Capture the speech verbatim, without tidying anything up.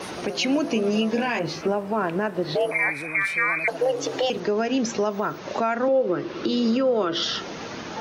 Почему ты не играешь слова? Надо же. Мы теперь говорим слова. Корова и еж.